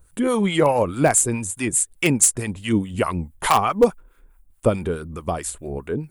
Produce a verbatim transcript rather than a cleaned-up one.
"Do your lessons this instant, you young cub!" thundered the Vice Warden.